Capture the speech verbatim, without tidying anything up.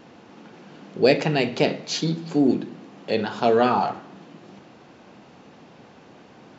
where can I get Cheap Food in Harare?